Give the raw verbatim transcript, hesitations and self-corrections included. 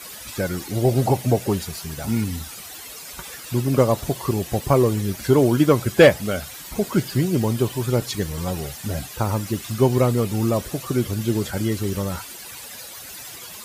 피자를 우걱우걱 먹고 있었습니다. 음. 누군가가 포크로 버팔로윙을 들어 올리던 그때 네. 포크 주인이 먼저 소스라치게 놀라고 네. 다 함께 기겁을 하며 놀라 포크를 던지고 자리에서 일어나